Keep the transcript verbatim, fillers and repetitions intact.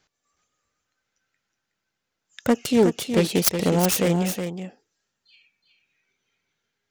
какие у тебя есть приложения